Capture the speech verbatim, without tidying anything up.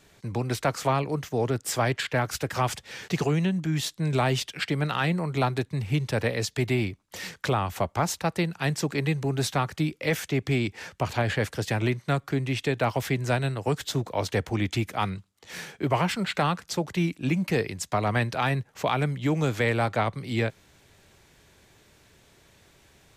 Bundestagswahl und wurde zweitstärkste Kraft. Die Grünen büßten leicht Stimmen ein und landeten hinter der S P D. Klar verpasst hat den Einzug in den Bundestag die F D P. Parteichef Christian Lindner kündigte daraufhin seinen Rückzug aus der Politik an. Überraschend stark zog die Linke ins Parlament ein. Vor allem junge Wähler gaben ihr